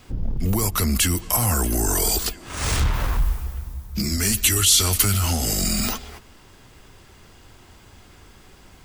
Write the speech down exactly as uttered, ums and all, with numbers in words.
Welcome to our world. Make yourself at home.